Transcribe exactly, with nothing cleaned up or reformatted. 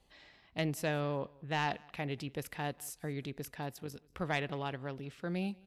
And so that kind of deepest cuts or your deepest cuts was provided a lot of relief for me.